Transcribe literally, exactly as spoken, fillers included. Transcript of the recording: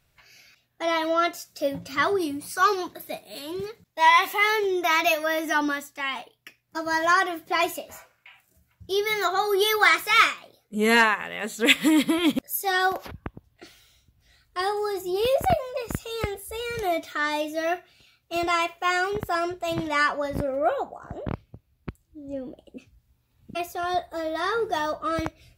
But I want to tell you something that I found that it was a mistake of a lot of places. Even the whole U S A. Yeah, that's right. So, I was using this hand sanitizer and I found something that was a real one. Zoom in. I saw a logo on